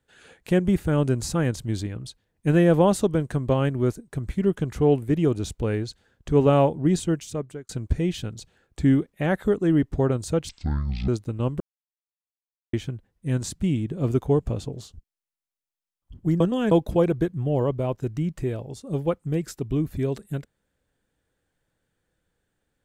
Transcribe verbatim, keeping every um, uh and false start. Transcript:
can be found in science museums, and they have also been combined with computer-controlled video displays to allow research subjects and patients to accurately report on such things as the number and speed of the corpuscles. We now know quite a bit more about the details of what makes the blue field and